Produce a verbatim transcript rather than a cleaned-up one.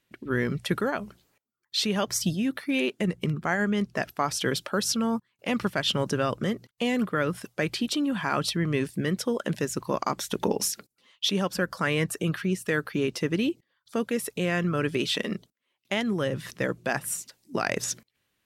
room to grow. She helps you create an environment that fosters personal and professional development and growth by teaching you how to remove mental and physical obstacles. She helps her clients increase their creativity, focus, and motivation, and live their best lives.